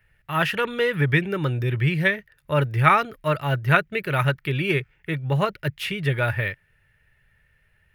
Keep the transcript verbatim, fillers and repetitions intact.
आश्रम में विभिन्न मंदिर भी हैं और ध्यान और आध्यात्मिक राहत के लिए एक बहुत अच्छी जगह है।